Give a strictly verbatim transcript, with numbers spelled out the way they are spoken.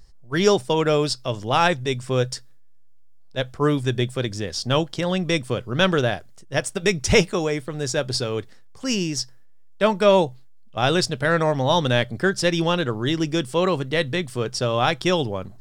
real photos of live Bigfoot that prove that Bigfoot exists. No killing Bigfoot. Remember that. That's the big takeaway from this episode. Please don't go, I listened to Paranormal Almanac and Kurt said he wanted a really good photo of a dead Bigfoot, so I killed one.